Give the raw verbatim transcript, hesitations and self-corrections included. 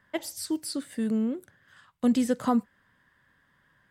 selbst zuzufügen und diese Kom